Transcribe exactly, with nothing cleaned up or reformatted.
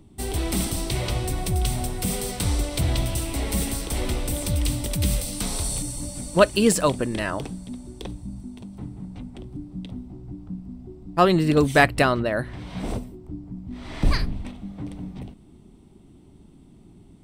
What is open now? Probably need to go back down there.